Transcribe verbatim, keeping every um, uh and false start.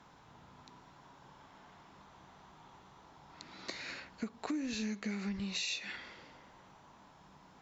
какое же говнище